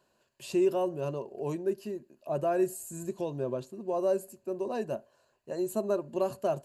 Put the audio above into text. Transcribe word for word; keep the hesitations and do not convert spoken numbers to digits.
bir şey kalmıyor. Hani oyundaki adaletsizlik olmaya başladı. Bu adaletsizlikten dolayı da ya insanlar bıraktı artık.